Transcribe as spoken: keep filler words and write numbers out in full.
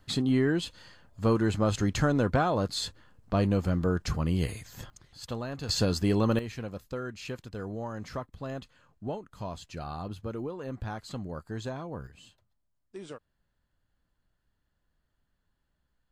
recent years, voters must return their ballots by November twenty-eighth. Stellantis says the elimination of a third shift at their Warren truck plant won't cost jobs, but it will impact some workers' hours. These are